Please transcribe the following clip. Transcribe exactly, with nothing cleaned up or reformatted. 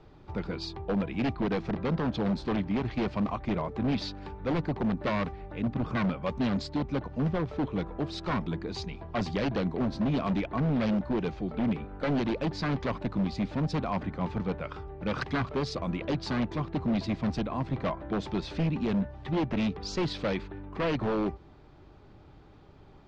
is. Onder hierdie kode verbind ons ons tot die weergee van akkurate nuus, billike kommentaar en programme wat nie aanstootlik, onwelvoeglik of skadelik is nie. As jy dink ons nie aan die aanlyn kode voldoen nie, kan jy die Uitsaaiklagtekommissie van Suid-Afrika verwittig. Rig klagtes aan die Uitsaaiklagtekommissie van Suid-Afrika, posbus vier een twee drie ses vyf, Craig Hall,